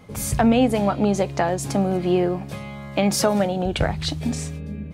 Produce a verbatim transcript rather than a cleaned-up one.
It's amazing what music does to move you in so many new directions.